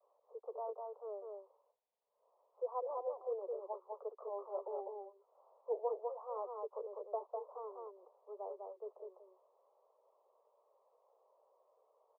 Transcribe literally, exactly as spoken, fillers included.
She could go down tears. She hadn't anything in it what could call her own, but what she had she put into Beth's hand without speaking.